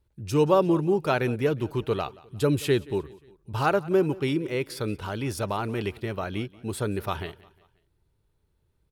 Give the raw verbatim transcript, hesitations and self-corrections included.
جوبا مورمو کارندیہ دکھو تولا، جمشید پور، بھارت میں مقیم ایک سنتھالی زبان میں لکھنے والی مصنفہ ہیں۔